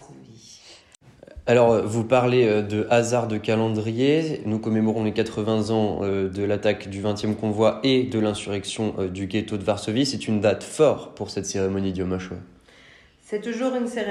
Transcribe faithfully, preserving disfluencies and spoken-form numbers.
Alors, vous parlez de hasard de calendrier. Nous commémorons les quatre-vingts ans de l'attaque du vingtième convoi et de l'insurrection du ghetto de Varsovie. C'est une date forte pour cette cérémonie d'Yom HaShoah. C'est toujours une cérémonie